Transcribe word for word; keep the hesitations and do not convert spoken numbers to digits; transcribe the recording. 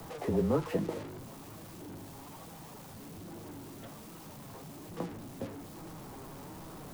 to the merchant.